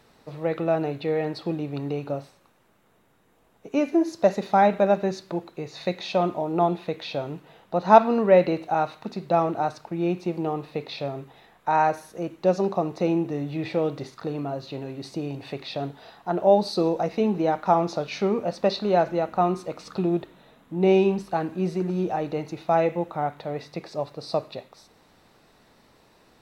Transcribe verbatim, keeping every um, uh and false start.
of regular Nigerians who live in Lagos. It isn't specified whether this book is fiction or non-fiction, but having read it, I've put it down as creative non-fiction, as it doesn't contain the usual disclaimers, you know, you see in fiction. And also, I think the accounts are true, especially as the accounts exclude names and easily identifiable characteristics of the subjects.